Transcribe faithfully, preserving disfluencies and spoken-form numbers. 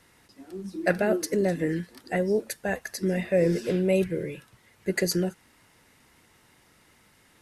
About eleven, I walked back to my home in Maybury, because nothing